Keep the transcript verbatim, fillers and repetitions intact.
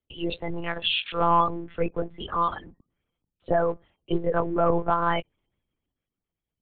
you're sending out a strong frequency on. So is it a low vibe?